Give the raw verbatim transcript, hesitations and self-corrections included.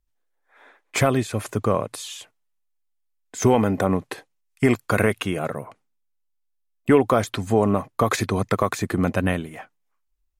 Chalice of the Gods. Suomentanut Ilkka Rekiaro. Julkaistu vuonna kaksituhattakaksikymmentäneljä.